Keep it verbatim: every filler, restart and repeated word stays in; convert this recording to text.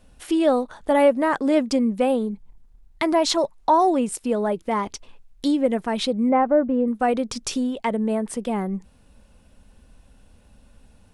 feel that I have not lived in vain, and I shall always feel like that, even if I should never be invited to tea at a manse again.